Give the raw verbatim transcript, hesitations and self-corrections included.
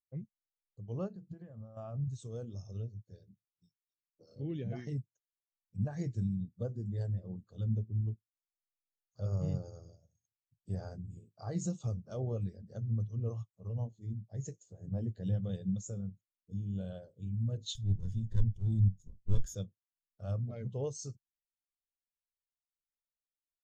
طب والله يا كابتن، انا عندي سؤال لحضرتك يعني. قول يا من حبيبي. ناحيه من ناحيه البدل يعني او الكلام ده كله. مم. آه يعني عايز افهم الاول، يعني قبل ما تقول لي روح القرانه فين، عايزك تفهمها لي كلعبه. يعني مثلا ال- الماتش بيبقى فيه كام بوينت واكسب؟ آه م- ايوه. متوسط